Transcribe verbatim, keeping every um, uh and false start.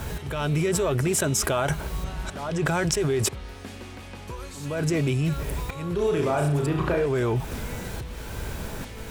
गांधीअ जो अग्नि संस्कार राजघाट जे वेझो नवंबर जे ॾींहुं हिंदू रिवाज मूजिबि कयो वियो।